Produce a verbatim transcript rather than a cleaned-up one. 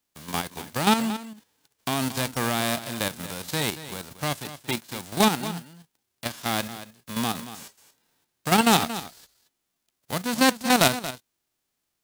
Michael Brown on Zechariah eleven verse eight, where the prophet speaks of one echad month. Brown asks, what does that tell us